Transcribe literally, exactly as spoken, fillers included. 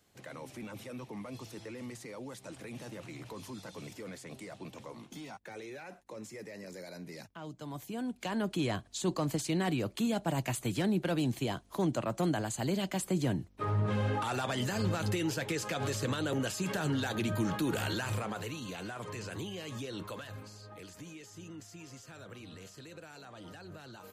Cano, financiando con Banco C T L M S A U hasta el treinta de abril. Consulta condiciones en kia punto com. Kia, calidad con siete años de garantía. Automoción Cano Kia, su concesionario Kia para Castellón y provincia, junto Rotonda La Salera, Castellón. A la Vall d'Alba tens aquest cap de setmana una cita amb l'agricultura, la ramaderia, l'artesania i el comerç. Els dies cinc, sis i set d'abril es celebra a la Vall d'Alba la